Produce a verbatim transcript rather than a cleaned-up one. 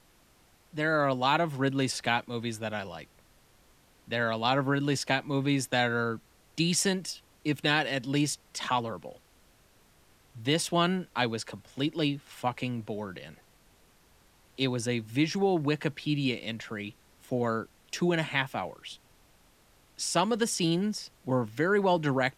there are a lot of Ridley Scott movies that I like. There are a lot of Ridley Scott movies that are decent, if not at least tolerable. This one, I was completely fucking bored in. It was a visual Wikipedia entry for two and a half hours. Some of the scenes were very well directed